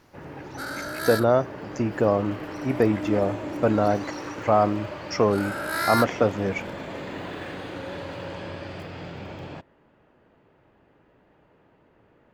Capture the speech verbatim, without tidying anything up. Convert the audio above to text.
Dyna ddigon i beidio bynnag rhan trwy am y llyfr.